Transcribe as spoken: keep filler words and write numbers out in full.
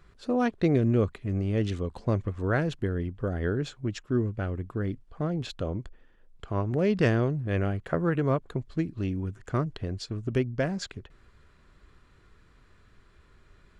Selecting a nook in the edge of a clump of raspberry briars, which grew about a great pine stump, Tom lay down, and I covered him up completely with the contents of the big basket.